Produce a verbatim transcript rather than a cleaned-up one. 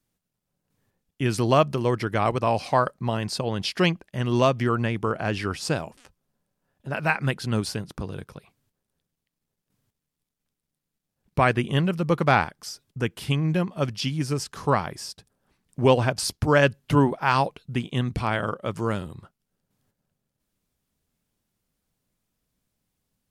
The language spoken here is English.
is love the Lord your God with all heart, mind, soul, and strength, and love your neighbor as yourself. And that, that makes no sense politically. By the end of the book of Acts, the kingdom of Jesus Christ will have spread throughout the empire of Rome.